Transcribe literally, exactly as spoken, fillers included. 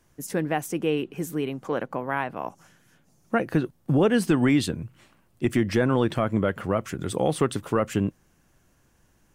to investigate his leading political rival. Right, because what is the reason, if you're generally talking about corruption? There's all sorts of corruption